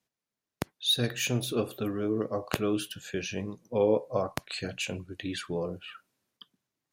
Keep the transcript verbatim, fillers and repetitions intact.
Sections of the river are closed to fishing or are catch and release waters.